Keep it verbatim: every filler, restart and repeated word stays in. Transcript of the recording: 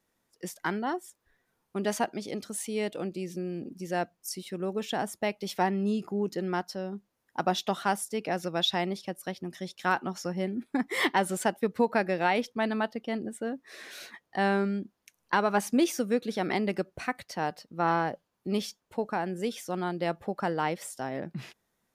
ist anders. Und das hat mich interessiert und diesen, dieser psychologische Aspekt. Ich war nie gut in Mathe, aber Stochastik, also Wahrscheinlichkeitsrechnung, kriege ich gerade noch so hin. Also es hat für Poker gereicht, meine Mathekenntnisse. Ähm, aber was mich so wirklich am Ende gepackt hat, war nicht Poker an sich, sondern der Poker-Lifestyle.